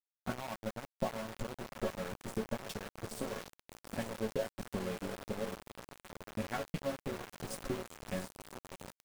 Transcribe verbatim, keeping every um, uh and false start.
And on the night following Toby's brother, his adventure with the sword, and the death of the Lady of the Lake. And how he went to his proof and